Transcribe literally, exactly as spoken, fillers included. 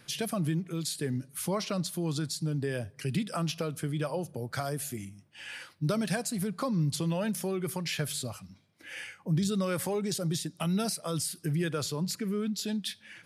Stefan Windels, dem Vorstandsvorsitzenden der Kreditanstalt für Wiederaufbau, K f W. Und damit herzlich willkommen zur neuen Folge von Chefsachen. Und diese neue Folge ist ein bisschen anders, als wir das sonst gewöhnt sind.